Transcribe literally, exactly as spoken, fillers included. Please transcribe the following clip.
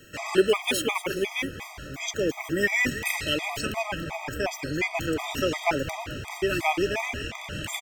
Λοιπόν, στο παιχνίδι, στο παιχνίδι, καλώσαμε την τελευταία στιγμή, το τελευταίο δεκάλεπτο. Πήραν καλύτερα.